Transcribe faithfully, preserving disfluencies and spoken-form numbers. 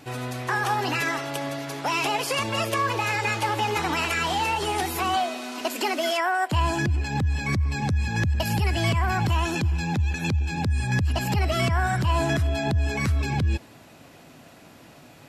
hold me now. Wherever ship is going down, I don't feel nothing when I hear you say, it's gonna be okay. It's gonna be okay. It's gonna be okay.